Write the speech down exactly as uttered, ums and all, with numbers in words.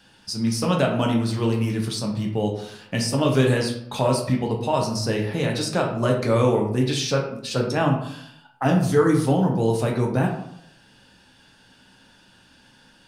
I mean, some of that money was really needed for some people, and some of it has caused people to pause and say, hey, I just got let go, or they just shut, shut down. I'm very vulnerable if I go back.